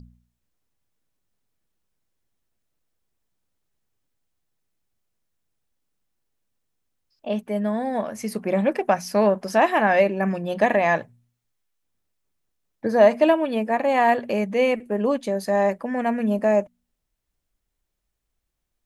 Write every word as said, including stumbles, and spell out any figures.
Este, no, si supieras lo que pasó, tú sabes, Anabel, la muñeca real. Tú sabes que la muñeca real es de peluche, o sea, es como una muñeca de...